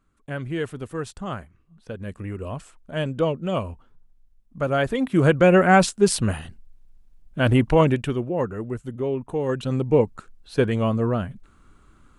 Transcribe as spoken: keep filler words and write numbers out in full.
am here for the first time," said Nekhludoff, "and don't know. But I think you had better ask this man." And he pointed to the warder with the gold cords and the book, sitting on the right.